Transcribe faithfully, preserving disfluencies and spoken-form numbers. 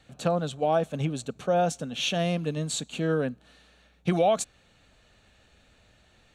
telling his wife, and he was depressed and ashamed and insecure. And he walks